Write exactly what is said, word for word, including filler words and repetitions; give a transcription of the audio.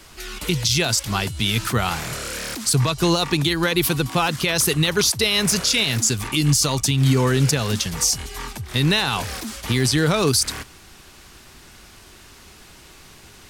It just might be a crime. So buckle up and get ready for the podcast that never stands a chance of insulting your intelligence. And now, here's your host.